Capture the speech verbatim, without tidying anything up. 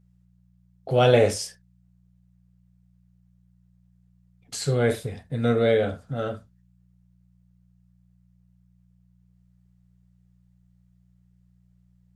¿Cuál es? Suecia, en Noruega. Ah,